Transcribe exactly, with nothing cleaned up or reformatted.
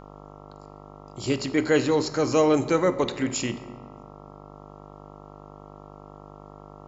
Я тебе, козел, сказал эн тэ вэ подключить.